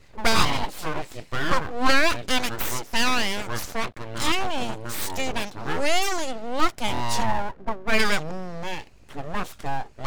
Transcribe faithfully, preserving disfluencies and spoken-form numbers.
But we're inexperienced for any student really looking to the way that